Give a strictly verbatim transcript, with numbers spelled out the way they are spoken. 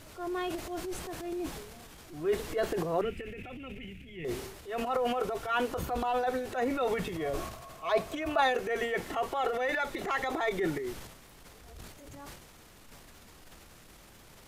कमाई के कोशिश तो कइने वेस्टिया से घर चलते तब न बुझतिए एमहर उमर दुकान पर सामान लेबे तही में उठ गेल आई की मार देली एक थप्पड़ वहीरा पिठा के भाग गेली